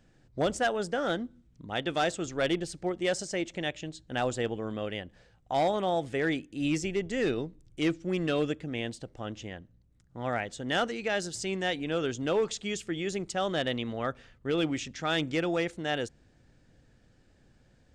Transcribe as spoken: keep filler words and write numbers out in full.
Once that was done, my device was ready to support the S S H connections, and I was able to remote in. All in all, very easy to do if we know the commands to punch in. All right, so now that you guys have seen that, you know there's no excuse for using Telnet anymore. Really, we should try and get away from that as